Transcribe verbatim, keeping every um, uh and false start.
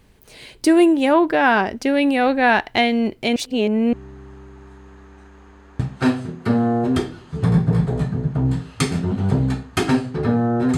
doing yoga, doing yoga and, and